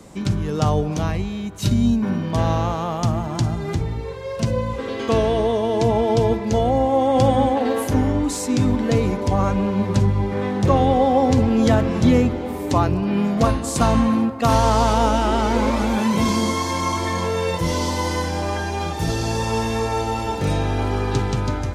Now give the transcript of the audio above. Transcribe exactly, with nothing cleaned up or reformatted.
螻蟻千萬，獨我苦笑離群，當日憶憤鬱心間。